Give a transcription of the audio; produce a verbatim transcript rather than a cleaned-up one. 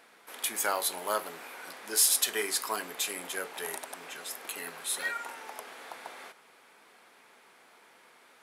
two thousand eleven. This is today's climate change update. Adjust the camera set.